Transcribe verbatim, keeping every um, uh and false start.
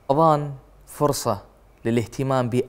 رمضان فرصة للاهتمام